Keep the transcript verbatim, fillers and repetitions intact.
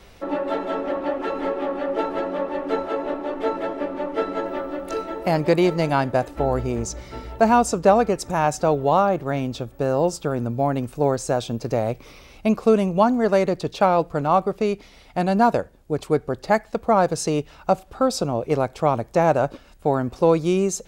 And good evening, I'm Beth Voorhees. The House of Delegates passed a wide range of bills during the morning floor session today, including one related to child pornography and another which would protect the privacy of personal electronic data for employees